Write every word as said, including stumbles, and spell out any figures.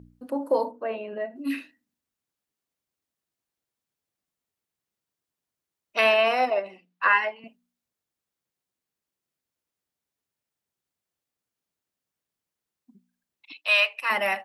Para o corpo ainda. É, ai, é, cara.